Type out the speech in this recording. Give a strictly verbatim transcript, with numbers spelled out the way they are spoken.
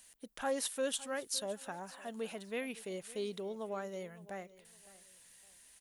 It pays first rate so far, and we had very fair feed all the way there and back.